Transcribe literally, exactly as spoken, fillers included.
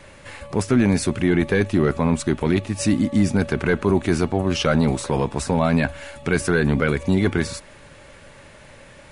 Postavljeni su prioriteti u ekonomskoj politici i iznete preporuke za poboljšanje uslova poslovanja. Predstavljanju Bele knjige prisustvovao